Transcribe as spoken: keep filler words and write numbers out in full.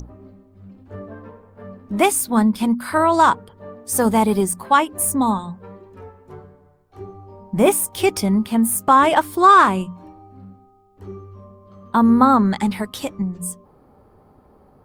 This one can curl up so that it is quite small. This kitten can spy a fly. A mom and her kittens.